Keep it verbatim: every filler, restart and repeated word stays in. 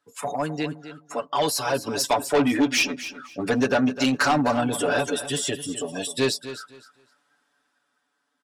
Freundin von außerhalb und es waren voll die Hübschen. Und wenn der dann mit denen kam, waren alle so, hä, was ist das jetzt und so, was ist das?